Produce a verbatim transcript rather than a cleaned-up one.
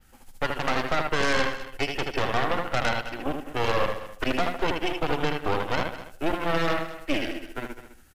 personalitate excepțională care a ținut privat cu o dincolo de formă un film.